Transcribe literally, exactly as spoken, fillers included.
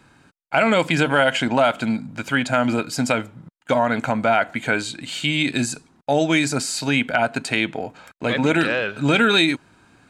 I don't know if he's ever actually left in the three times that, since I've gone and come back, because he is always asleep at the table. Like literally, literally